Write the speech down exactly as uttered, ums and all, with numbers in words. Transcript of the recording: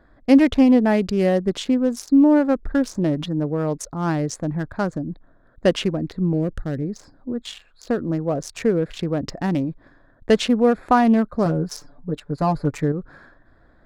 entertained an idea that she was more of a personage in the world's eyes than her cousin, that she went to more parties, which certainly was true if she went to any, that she wore finer clothes, which was also true,